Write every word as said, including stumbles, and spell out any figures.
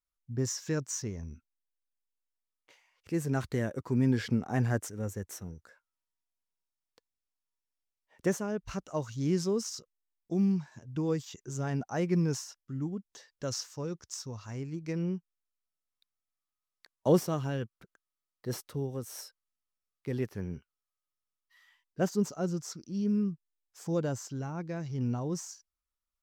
bis vierzehn. Ich lese nach der ökumenischen Einheitsübersetzung. Deshalb hat auch Jesus, um durch sein eigenes Blut das Volk zu heiligen, außerhalb des Tores gelitten. Lasst uns also zu ihm vor das Lager hinaus